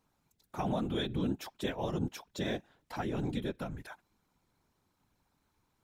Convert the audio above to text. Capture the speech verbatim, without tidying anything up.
강원도의 눈축제, 얼음축제 다 연기됐답니다.